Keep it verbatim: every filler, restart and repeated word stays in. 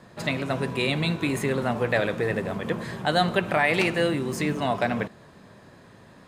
െങ്കിൽ നമുക്ക് gaming P സികൾ നമുക്ക് develop ചെയ്തെടുക്കാൻ പറ്റും. അത് നമുക്ക് ട്രയൽ ചെയ്ത് യൂസ് ചെയ്ത് നോക്കാനും പറ്റും.